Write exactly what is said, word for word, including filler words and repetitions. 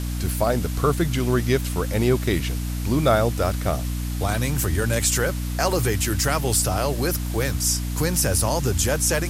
To find the perfect jewelry gift for any occasion, Blue Nile dot com. Planning for your next trip? Elevate your travel style with Quince. Quince has all the jet-setting